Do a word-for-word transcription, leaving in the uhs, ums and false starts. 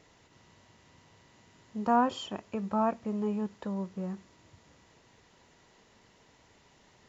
даша и барби на ютубе